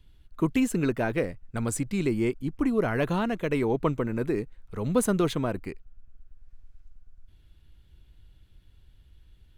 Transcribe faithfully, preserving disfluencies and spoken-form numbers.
குட்டீஸுங்களுக்காக நம்ம சிட்டிலயே இப்படி ஒரு அழகான கடைய ஓபன் பண்ணுனது ரொம்ப சந்தோஷமா இருக்கு.